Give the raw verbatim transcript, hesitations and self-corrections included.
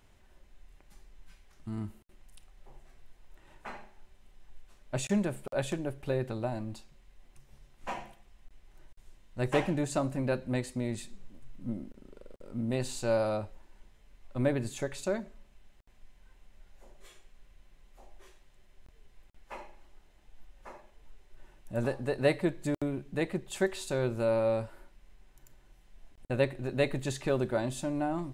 Hmm. I shouldn't have I shouldn't have played the land. Like they can do something that makes me miss uh, or maybe the trickster. Uh, they, they, they could do they could trickster the uh, they they could just kill the grindstone now